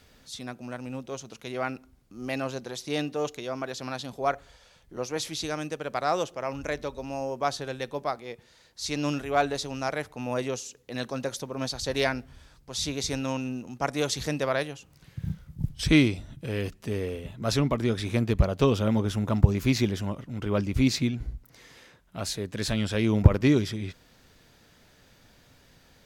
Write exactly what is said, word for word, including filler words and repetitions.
sin acumular minutos, otros que llevan menos de trescientos, que llevan varias semanas sin jugar. ¿Los ves físicamente preparados para un reto como va a ser el de Copa, que siendo un rival de segunda ref, como ellos en el contexto promesa serían, pues sigue siendo un, un partido exigente para ellos? Sí, este, va a ser un partido exigente para todos. Sabemos que es un campo difícil, es un, un rival difícil. Hace tres años ahí hubo un partido y,